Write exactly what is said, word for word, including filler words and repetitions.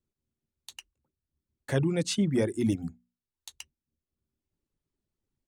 Kaduna Cibiyar Ilimi.